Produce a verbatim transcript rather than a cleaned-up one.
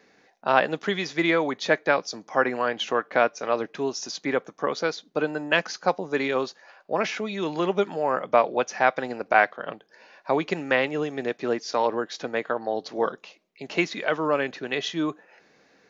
Uh, in the previous video, we checked out some parting line shortcuts and other tools to speed up the process, but in the next couple videos, I want to show you a little bit more about what's happening in the background, how we can manually manipulate SOLIDWORKS to make our molds work. In case you ever run into an issue,